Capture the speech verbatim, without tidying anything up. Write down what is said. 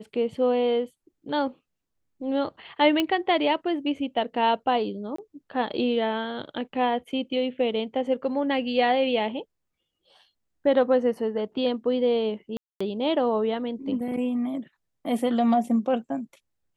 Es que eso es, no, no, a mí me encantaría pues visitar cada país, ¿no? Ca- ir a, a cada sitio diferente, hacer como una guía de viaje, pero pues eso es de tiempo y de, y de dinero, obviamente. De dinero. Eso es lo más importante.